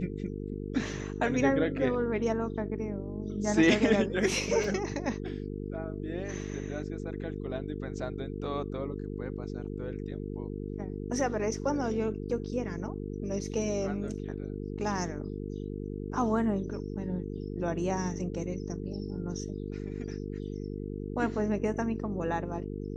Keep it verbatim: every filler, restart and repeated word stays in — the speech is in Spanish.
Al final me que... volvería loca, creo. Ya no sí, también tendrás que estar calculando y pensando en todo, todo lo que puede pasar todo el tiempo. O sea, pero es cuando yo, yo quiera, ¿no? No es que... Cuando quieras. Claro. Ah, bueno, bueno, lo haría sin querer también, o no sé. Bueno, pues me quedo también con volar, ¿vale?